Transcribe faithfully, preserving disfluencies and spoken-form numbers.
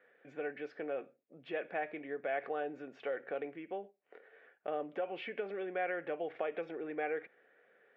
that are just going to jetpack into your backlines and start cutting people. Um, double shoot doesn't really matter. Double fight doesn't really matter.